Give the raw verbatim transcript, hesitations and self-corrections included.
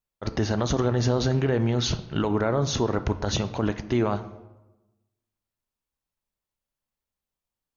Artesanos organizados en gremios lograron su reputación colectiva.